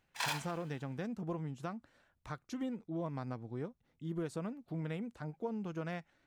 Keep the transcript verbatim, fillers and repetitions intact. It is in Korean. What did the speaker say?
간사로 내정된 더불어민주당 박주민 의원 만나보고요. 이 부에서는 국민의힘 당권 도전에